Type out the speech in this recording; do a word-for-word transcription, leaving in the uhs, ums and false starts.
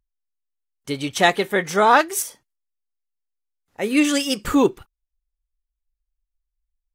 Did you check it for drugs? I usually eat poop.